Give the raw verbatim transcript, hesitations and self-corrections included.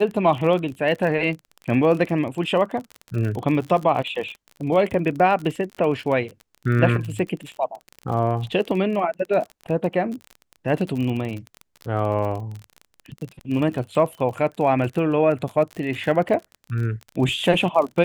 نزلت مع راجل ساعتها ايه، كان الموبايل ده كان مقفول شبكه امم وكان متطبع على الشاشه. الموبايل كان بيتباع بستة وشويه، داخل في امم سكه السبعه. اه اشتريته منه عدد تلاتة كام؟ تلاتة تمنمية. اه تمنمية كانت صفقه، وخدته وعملت له اللي هو التخطي للشبكه، امم والشاشه حرفيا